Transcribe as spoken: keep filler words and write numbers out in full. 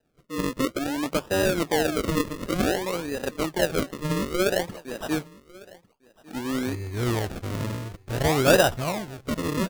me pasé, me quedé y de pronto y así. Y lo eras, ¿no?